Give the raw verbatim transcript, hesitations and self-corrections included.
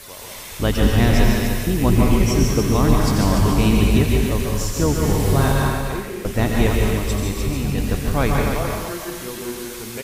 Legend has it, he one who kisses the Blarney Stone will gain the gift of the skillful flatterer, but that gift must be attained at the price